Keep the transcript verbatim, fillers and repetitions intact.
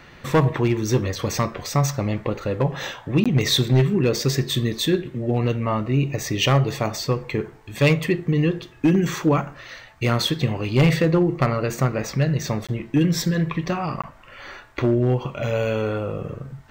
Parfois, vous pourriez vous dire, ben, soixante pour cent, c'est quand même pas très bon. Oui, mais souvenez-vous, là, ça, c'est une étude où on a demandé à ces gens de faire ça que vingt-huit minutes, une fois, et ensuite, ils n'ont rien fait d'autre pendant le restant de la semaine, et sont venus une semaine plus tard pour, euh,